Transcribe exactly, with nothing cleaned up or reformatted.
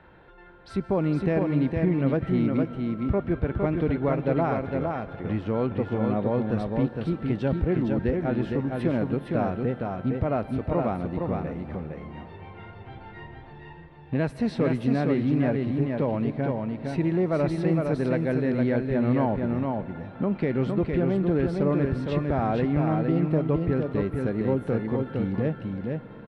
Si pone in termini più innovativi proprio per quanto riguarda l'atrio, risolto con una volta a spicchi che già prelude alle soluzioni adottate in Palazzo Provana di Collegno. Nella stessa originale linea architettonica si rileva l'assenza della galleria al piano nobile, nonché lo sdoppiamento del salone principale in un ambiente a doppia altezza rivolto al cortile